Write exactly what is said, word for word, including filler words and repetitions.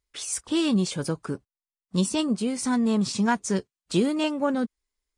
ピスケーに所属。にせんじゅうさんねんしがつ、じゅうねんごの